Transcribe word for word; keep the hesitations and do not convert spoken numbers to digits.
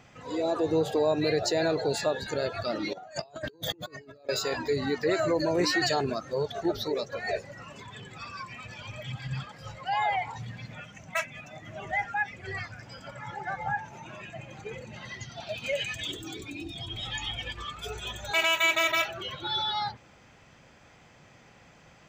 या तो दोस्तों आप मेरे चैनल को सब्सक्राइब कर लो। दोस्तों से गुजारिश है, ये देख लो मवेशी जानवर बहुत खूबसूरत है।